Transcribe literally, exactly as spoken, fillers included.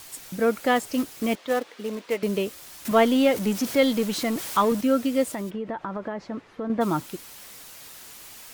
Broadcasting network ലിമിറ്റഡിന്റെ വലിയ digital division ഔദ്യോഗിക സംഗീത അവകാശം സ്വന്തമാക്കി.